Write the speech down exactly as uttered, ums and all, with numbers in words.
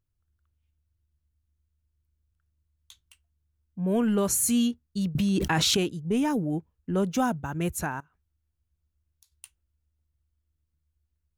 Mo ń lọ sí ibi àṣẹ ìgbéyàwó lọ́jọ́ Àbámẹ́ta.